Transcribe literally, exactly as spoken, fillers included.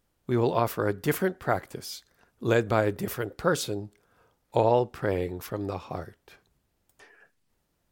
we will offer a different practice led by a different person, all praying from the heart.